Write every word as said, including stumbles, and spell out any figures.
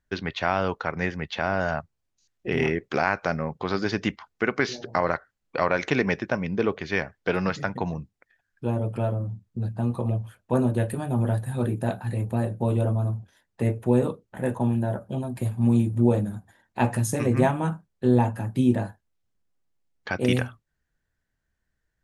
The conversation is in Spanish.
desmechado, carne desmechada, Ya. eh, plátano, cosas de ese tipo. Pero pues Claro. ahora, ahora el que le mete también de lo que sea, pero no es tan común. Claro, claro, no es tan común. Bueno, ya que me nombraste ahorita arepa de pollo, hermano, te puedo recomendar una que es muy buena. Acá se le Ujú. llama la catira. Eh, Catira.